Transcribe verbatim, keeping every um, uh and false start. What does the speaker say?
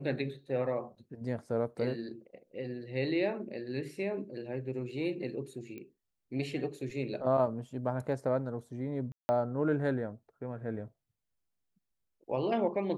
ممكن اديك اختيارات. اديني اختيارات طيب. ال... الهيليوم، الليثيوم، الهيدروجين، الاكسجين. مش الاكسجين، لا. اه مش، يبقى احنا كده استبعدنا الاكسجين، يبقى نقول الهيليوم، تقريبا الهيليوم. والله هو كان من